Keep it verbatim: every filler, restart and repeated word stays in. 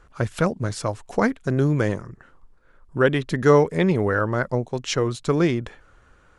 I felt myself quite a new man, ready to go anywhere my uncle chose to lead.